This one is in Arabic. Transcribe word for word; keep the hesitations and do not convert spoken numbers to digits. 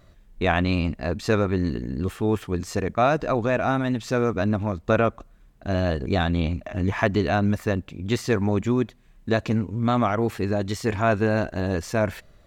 يعني بسبب اللصوص والسرقات، أو غير آمن بسبب أنه الطرق يعني لحد الآن مثلا جسر موجود لكن ما معروف إذا جسر هذا صار